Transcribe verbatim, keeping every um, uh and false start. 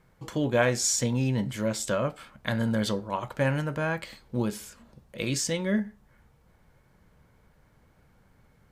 Pull guys singing and dressed up, and then there's a rock band in the back with a singer.